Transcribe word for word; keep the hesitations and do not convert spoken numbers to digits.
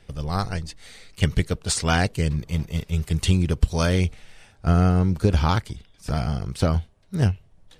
the lines can pick up the slack and, and, and continue to play um, good hockey. So, um, so, yeah.